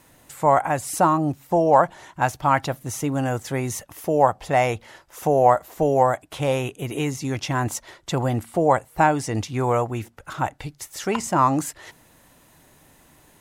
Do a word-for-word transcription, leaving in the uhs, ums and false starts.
for as Song four as part of the C one oh three's four Play for four K. It is your chance to win four thousand euro. We've picked three songs